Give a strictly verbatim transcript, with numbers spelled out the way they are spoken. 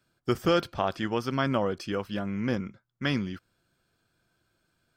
The third party was a minority of young men, mainly